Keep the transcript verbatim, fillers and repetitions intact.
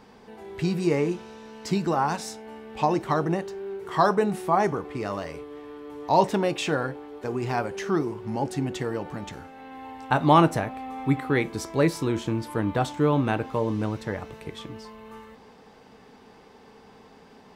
P V A, T-glass, polycarbonate, carbon fiber P L A, all to make sure that we have a true multi-material printer. At Monotech, we create display solutions for industrial, medical, and military applications.